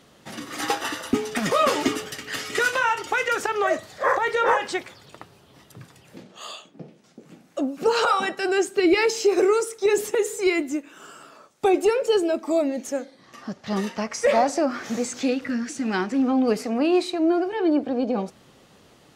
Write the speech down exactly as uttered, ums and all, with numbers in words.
Команд, пойдем со мной. Пойдем, мальчик. Вау, это настоящие русские соседи. Пойдемте знакомиться. Вот прям так сразу, без кейка, сама, ты не волнуйся, мы еще много времени проведем.